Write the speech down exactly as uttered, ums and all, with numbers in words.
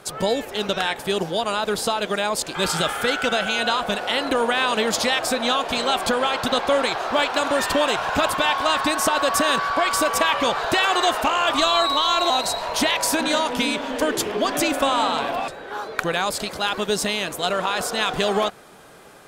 It's both in the backfield, one on either side of Gronowski. This is a fake of a handoff, an end around. Here's Jackson Yonke, left to right to the thirty. Right number is twenty. Cuts back left inside the ten. Breaks the tackle down to the five-yard line. Jackson Yonke for twenty-five. Gronowski clap of his hands. Let her high snap. He'll run.